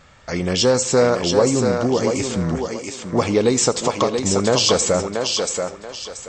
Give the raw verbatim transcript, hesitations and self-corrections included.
أي نجاسة وينبوع إثم، وهي ليست فقط منجسة